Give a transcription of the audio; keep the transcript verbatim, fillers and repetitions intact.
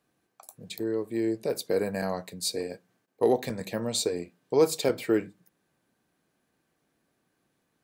Material view, that's better now, I can see it. But what can the camera see? Well, let's tab through